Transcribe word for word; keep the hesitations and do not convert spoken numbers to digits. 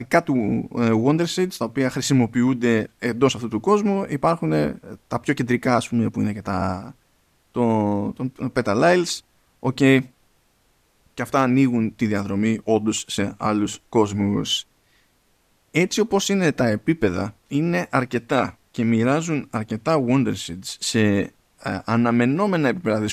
του Wondershade, τα οποία χρησιμοποιούνται εντός αυτού του κόσμου. Υπάρχουν τα πιο κεντρικά, ας πούμε, που είναι και τα των το, το Petal Isles. Οκ, okay. Και αυτά ανοίγουν τη διαδρομή όντως σε άλλους κόσμους. Έτσι όπως είναι τα επίπεδα, είναι αρκετά και μοιράζουν αρκετά Wondershades σε ε, αναμενόμενα επίπεδα